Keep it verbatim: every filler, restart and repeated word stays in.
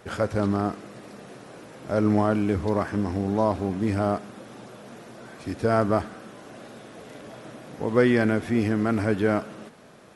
ختم المؤلف رحمه الله بها كتابه وبين فيه منهج